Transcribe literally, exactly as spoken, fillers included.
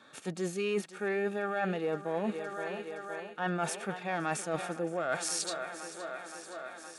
If the disease prove irremediable, I must prepare myself for the worst.